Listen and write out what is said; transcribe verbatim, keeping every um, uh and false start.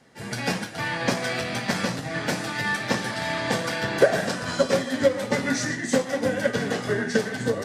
The way you go when the sheets on the bed,